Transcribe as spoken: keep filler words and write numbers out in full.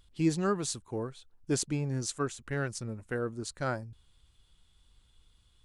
He is nervous, of course, this being his first appearance in an affair of this kind.